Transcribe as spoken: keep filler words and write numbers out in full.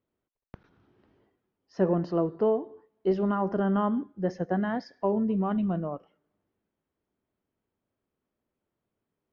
Segons l'autor, és un altre nom de Satanàs o un dimoni menor.